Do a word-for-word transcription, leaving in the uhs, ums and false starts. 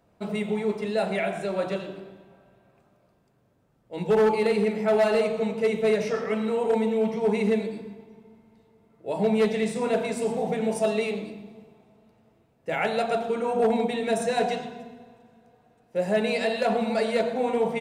في بيوت الله عز وجل. انظروا إليهم حواليكم كيف يشع النور من وجوههم وهم يجلسون في صفوف المصلين. تعلقت قلوبهم بالمساجد، فهنيئا لهم أن يكونوا في